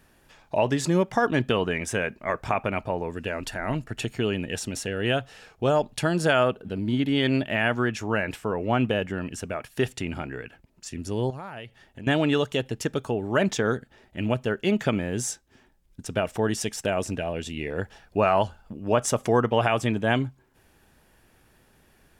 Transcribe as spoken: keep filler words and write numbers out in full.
All these new apartment buildings that are popping up all over downtown, particularly in the Isthmus area. Well, turns out the median average rent for a one-bedroom is about fifteen hundred dollars. Seems a little high. And then when you look at the typical renter and what their income is, it's about forty-six thousand dollars a year. Well, what's affordable housing to them?